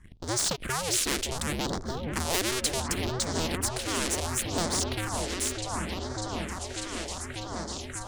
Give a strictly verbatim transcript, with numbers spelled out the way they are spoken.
This surprised Sergeant Arnold, calling him to attend to Lance's cause as most cowards.